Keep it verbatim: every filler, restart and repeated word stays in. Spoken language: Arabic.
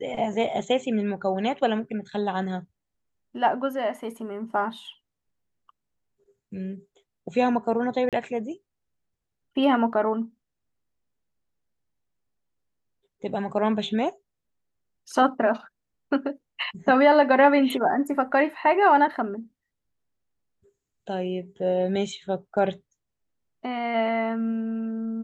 اساسي من المكونات ولا ممكن نتخلى عنها؟ لا، جزء اساسي ما ينفعش. مم. وفيها مكرونة طيب الأكلة دي؟ فيها مكرونة. تبقى مكرونة بشاميل؟ شاطرة. طب يلا جربي انتي بقى، انتي فكري في حاجة وانا اخمن. طيب آه، ماشي فكرت. أم...